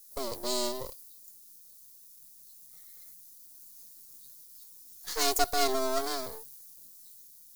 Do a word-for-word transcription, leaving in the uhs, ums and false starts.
ใครจะไปรู้ล่ะ